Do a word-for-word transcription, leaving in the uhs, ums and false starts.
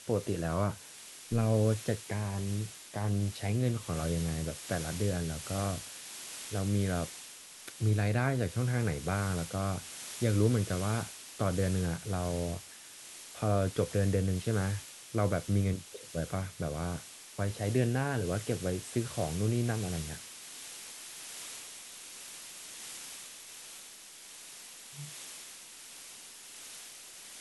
ปกติแล้วอ่ะเราจัดการการใช้เงินของเรายังไงแบบแต่ละเดือนแล้วก็เรามีแบบมีรายได้จากช่องทางไหนบ้างแล้วก็อยากรู้เหมือนกันว่าต่อเดือนหนึ่งอ่ะเราพอจบเดือนเดือนหนึ่งใช่ไหมเราแบบมีเงินเก็บไว้ปะแบบว่าไว้ใช้เดือนหน้าหรือว่าเก็บไว้ซื้อของนู่นนี่นั่นอะไรเงี้ย